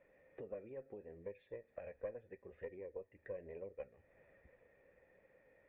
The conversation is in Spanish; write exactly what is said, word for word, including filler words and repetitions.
Todavía pueden verse arcadas de crucería gótica en el órgano.